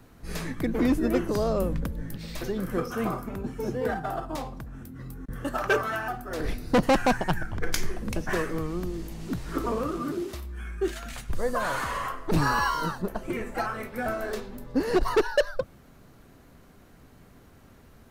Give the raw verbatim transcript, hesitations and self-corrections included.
Confused in the club. Sing, bro, sing. Sing. No. I'm a rapper. Let's go. Right now. He's got a gun.